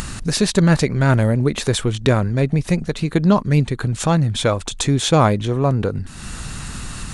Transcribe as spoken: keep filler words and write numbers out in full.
The systematic manner in which this was done made me think that he could not mean to confine himself to two sides of London.